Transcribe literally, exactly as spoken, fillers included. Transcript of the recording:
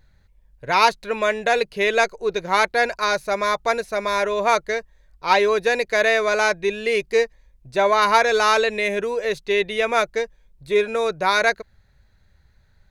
राष्ट्रमण्डल खेलक उद्घाटन आ समापन समारोहक आयोजन करयवला दिल्लीक जवाहर लाल नेहरू स्टेडियमक जीर्णोद्धारक